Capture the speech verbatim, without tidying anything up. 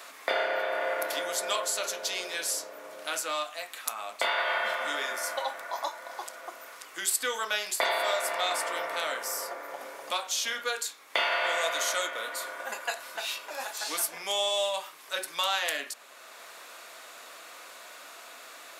He was not such a genius as our Eckhart, who is, who still remains the first master in Paris. But Schubert, or rather Schobert, was more admired.